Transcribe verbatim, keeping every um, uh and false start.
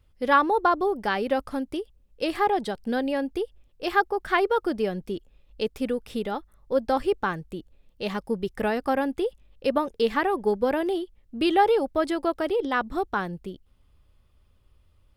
ରାମବାବୁ ଗାଈ ରଖନ୍ତି, ଏହାର ଯତ୍ନ ନିଅନ୍ତି, ଏହାକୁ ଖାଇବାକୁ ଦିଅନ୍ତି, ଏଥିରୁ କ୍ଷୀର ଓ ଦହି ପାଆନ୍ତି, ଏହାକୁ ବିକ୍ରୟ କରନ୍ତି ଏବଂ ଏହାର ଗୋବର ନେଇ ବିଲରେ ଉପଯୋଗ କରି ଲାଭ ପାଆନ୍ତି ।